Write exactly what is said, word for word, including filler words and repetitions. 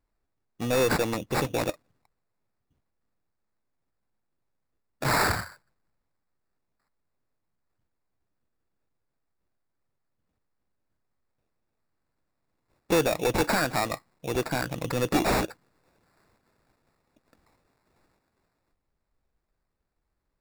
没有生命，不是活的。对的，我就看着他们，我就看着他们跟着比试。